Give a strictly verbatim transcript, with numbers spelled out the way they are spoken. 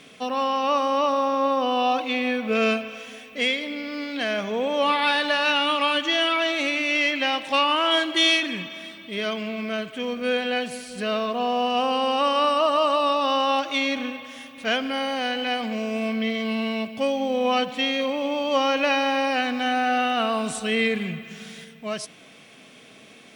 غرائب إنه على رجعه لقادر يوم تبلى السرائر فما له من قوة ولا ناصر.